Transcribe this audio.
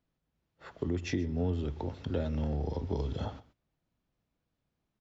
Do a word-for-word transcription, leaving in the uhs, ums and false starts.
включи музыку для нового года